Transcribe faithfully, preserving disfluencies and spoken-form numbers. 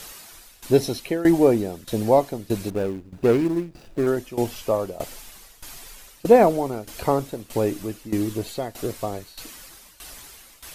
This is Kerry Williams, and welcome to today's Daily Spiritual Startup. Today I want to contemplate with you the sacrifice